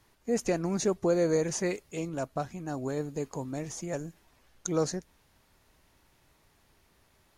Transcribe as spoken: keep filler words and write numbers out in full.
Este anuncio puede verse en la página web de Commercial Closet.